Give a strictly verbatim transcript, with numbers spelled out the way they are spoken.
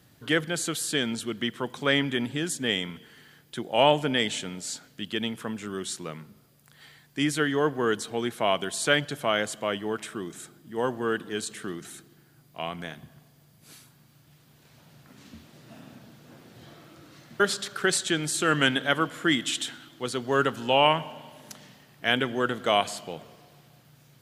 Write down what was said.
Forgiveness of sins would be proclaimed in his name to all the nations, beginning from Jerusalem. These are your words, Holy Father. Sanctify us by your truth. Your word is truth. Amen. The first Christian sermon ever preached was a word of law and a word of gospel.